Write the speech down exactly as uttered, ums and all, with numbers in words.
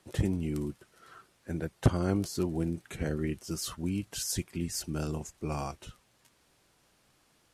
continued, and at times the wind carried the sweet, sickly smell of blood.